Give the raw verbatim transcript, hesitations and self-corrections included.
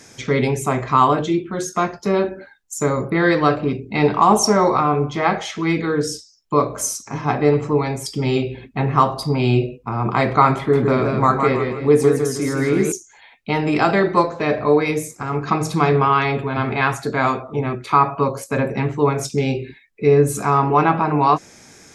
trading psychology perspective. So very lucky. And also um, Jack Schwager's books have influenced me and helped me. Um, I've gone through the Market Wizards series. And the other book that always um, comes to my mind when I'm asked about, you know, top books that have influenced me is um, One Up on Wall Street.